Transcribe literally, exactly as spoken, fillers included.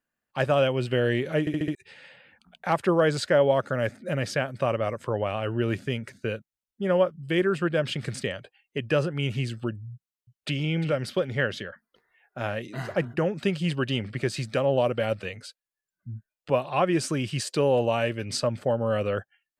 I thought that was very, I, after Rise of Skywalker, and I, and I sat and thought about it for a while, I really think that, you know what, Vader's redemption can stand. It doesn't mean he's redeemed. I'm splitting hairs here. Uh, I don't think he's redeemed because he's done a lot of bad things, but obviously he's still alive in some form or other.